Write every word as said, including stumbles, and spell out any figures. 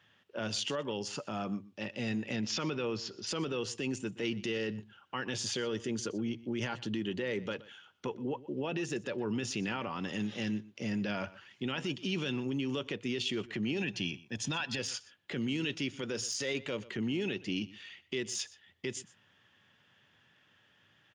Uh, struggles, um, and and some of those some of those things that they did aren't necessarily things that we we have to do today. But but what what is it that we're missing out on? And and and uh, you know, I think even when you look at the issue of community, it's not just community for the sake of community. It's it's